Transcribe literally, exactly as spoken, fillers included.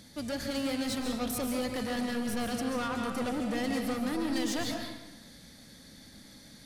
الداخلية نجم الغرصلية كذا أن وزارته أعدت العدة لضمان نجاح